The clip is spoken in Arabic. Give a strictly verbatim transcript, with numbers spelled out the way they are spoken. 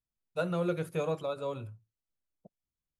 استنى اقول لك اختيارات لو عايز اقول لك.